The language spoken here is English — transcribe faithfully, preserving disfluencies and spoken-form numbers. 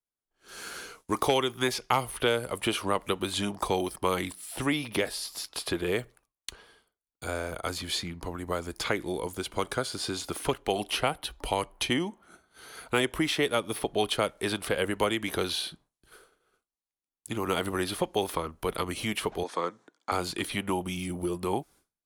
Recording this after I've just wrapped up a Zoom call with my three guests today. Uh, as you've seen probably by the title of this podcast, this is the Football Chat Part two. And I appreciate that the Football Chat isn't for everybody because, you know, not everybody's a football fan, but I'm a huge football fan. As if you know me, you will know.